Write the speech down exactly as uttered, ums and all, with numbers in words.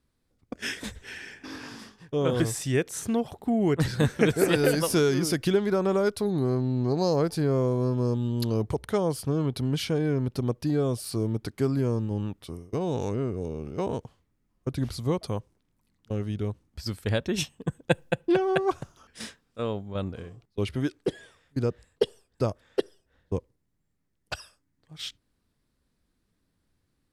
Oh. Bis jetzt noch gut. Bis ja, jetzt ist, noch äh, hier ist der Kilian wieder an der Leitung. Ähm, wir heute hier ähm, Podcast, ne, mit dem Michael, mit dem Matthias, äh, mit der Kilian und äh, ja, ja, ja. Heute gibt es Wörter. Mal wieder. Bist du fertig? Ja. Oh Mann, ey. So, ich bin wieder, wieder da. So.